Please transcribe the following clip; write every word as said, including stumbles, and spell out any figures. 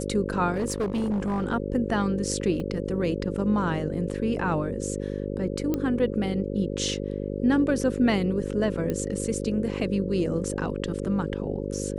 Two cars were being drawn up and down the street at the rate of a mile in three hours by two hundred men each, numbers of men with levers assisting the heavy wheels out of the mud holes.